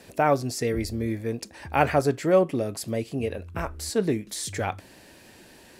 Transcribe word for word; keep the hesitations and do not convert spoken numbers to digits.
one thousand series movement and has a drilled lugs, making it an absolute strap.